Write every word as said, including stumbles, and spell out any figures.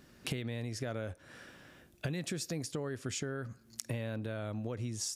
came in. He's got a an interesting story for sure, and um, what he's